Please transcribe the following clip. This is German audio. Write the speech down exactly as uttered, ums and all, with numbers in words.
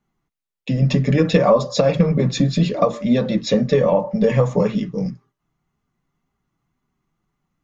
Die integrierte Auszeichnung bezieht sich auf eher dezente Arten der Hervorhebung.